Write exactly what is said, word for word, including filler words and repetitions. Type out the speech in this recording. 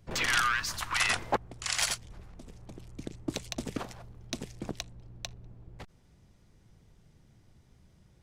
Terrorists win.